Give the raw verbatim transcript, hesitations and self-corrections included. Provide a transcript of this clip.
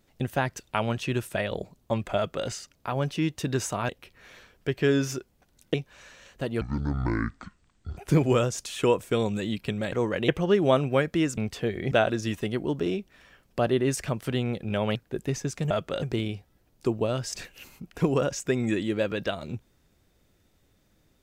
In fact, I want you to fail on purpose. I want you to decide, because that you're gonna make the worst short film that you can make already. It probably one won't be as too bad as you think it will be, but it is comforting knowing that this is gonna be the worst, the worst thing that you've ever done.